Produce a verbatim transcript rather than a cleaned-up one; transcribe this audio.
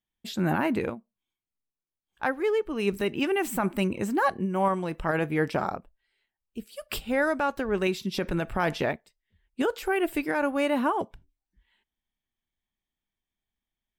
that I do. I really believe that even if something is not normally part of your job, if you care about the relationship and the project, you'll try to figure out a way to help.